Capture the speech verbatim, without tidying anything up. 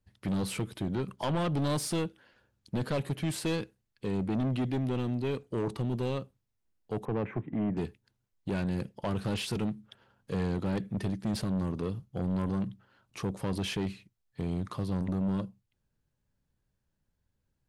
Binance çok kötüydü. Ama binansı ne kadar kötüyse e, benim girdiğim dönemde ortamı da o kadar çok iyiydi. Yani arkadaşlarım e, gayet nitelikli insanlardı. Onlardan çok fazla şey e, kazandığıma